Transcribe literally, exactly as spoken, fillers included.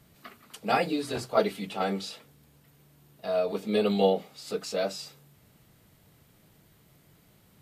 Now, I used this quite a few times uh, with minimal success.